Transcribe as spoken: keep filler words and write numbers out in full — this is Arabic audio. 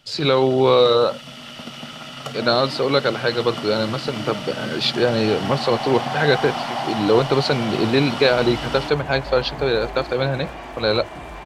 بس لو انا عاوز اقول لك على حاجه برضو، يعني مثلا طب يعني مرسى مطروح في حاجه تأتي لو انت مثلا الليل جاي عليك هتعرف تعمل حاجه في الشتاء هتعرف تعملها هناك ولا لا؟